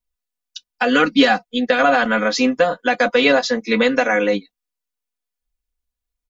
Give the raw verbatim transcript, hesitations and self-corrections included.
Al nord hi ha, integrada en el recinte, la capella de Sant Climent de Reglella.